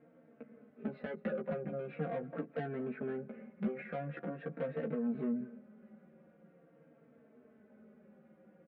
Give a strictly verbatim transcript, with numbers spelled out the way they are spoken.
He cited a combination of good time management and strong school support as the reason.